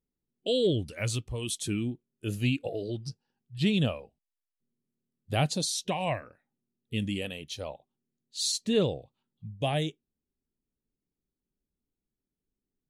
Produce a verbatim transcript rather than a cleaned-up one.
old as opposed to the old Geno. That's a star in the N H L. Still, by